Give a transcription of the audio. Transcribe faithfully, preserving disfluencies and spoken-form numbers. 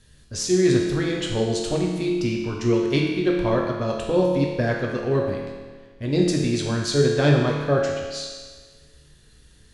A series of three inch holes twenty feet deep were drilled eight feet apart about twelve feet back of the ore bank, and into these were inserted dynamite cartridges.